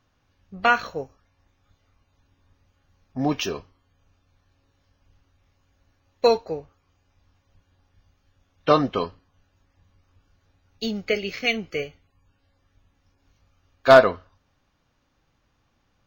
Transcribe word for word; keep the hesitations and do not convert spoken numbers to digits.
Bajo. Mucho. Poco. Tonto. Inteligente. Caro.